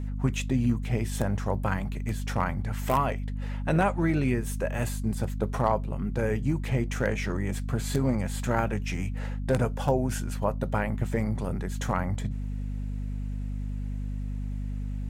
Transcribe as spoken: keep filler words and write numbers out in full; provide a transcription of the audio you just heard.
which the U K Central Bank is trying to fight. And that really is the essence of the problem. The U K Treasury is pursuing a strategy that opposes what the Bank of England is trying to do.